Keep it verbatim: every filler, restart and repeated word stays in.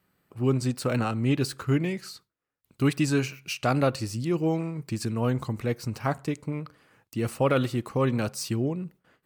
wurden sie zu einer Armee des Königs. Durch diese Standardisierung, diese neuen komplexen Taktiken, die erforderliche Koordination,